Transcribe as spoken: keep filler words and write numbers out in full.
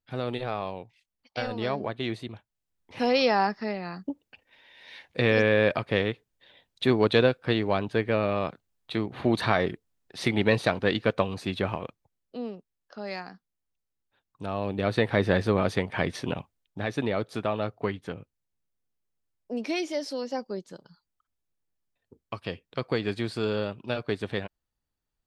Hello，你好，哎，呃，我们你要玩个游戏吗？可以啊，可以啊。我呃，OK，就我觉得可以玩这个，就互猜心里面想的一个东西就好了。嗯，可以啊。然后你要先开始，还是我要先开始呢？还是你要知道那规则你可以先说一下规则。？OK，那规则就是那个规则非常